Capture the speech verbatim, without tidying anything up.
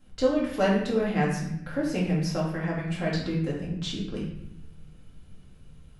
Dillard fled into a hansom, cursing himself for having tried to do the thing cheaply.